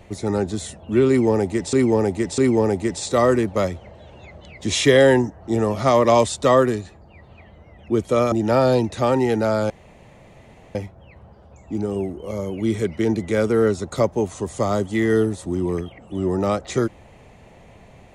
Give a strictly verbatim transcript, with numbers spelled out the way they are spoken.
And I just really want to get, really want to get, really want to get started by just sharing, you know, how it all started with uh, ninety-nine, Tanya and I. You know, uh, we had been together as a couple for five years. We were, we were not church.